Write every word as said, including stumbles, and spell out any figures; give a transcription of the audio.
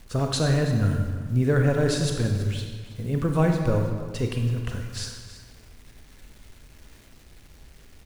Socks I had none, neither had I suspenders, an improvised belt taking the place.